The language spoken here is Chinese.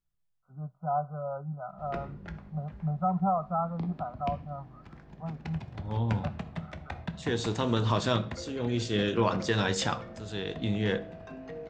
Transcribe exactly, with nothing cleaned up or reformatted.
直接加个一两呃每每张票加个一百刀这样子，我也听。哦，确实，他们好像是用一些软件来抢这些音乐。